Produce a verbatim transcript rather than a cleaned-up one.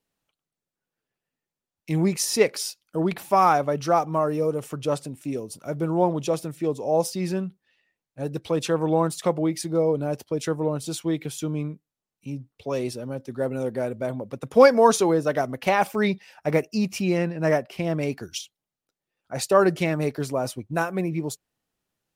In week six or week five, I dropped Mariota for Justin Fields. I've been rolling with Justin Fields all season. I had to play Trevor Lawrence a couple weeks ago, and I had to play Trevor Lawrence this week, assuming he plays. I might have to grab another guy to back him up. But the point more so is I got McCaffrey, I got E T N, and I got Cam Akers. I started Cam Akers last week. Not many people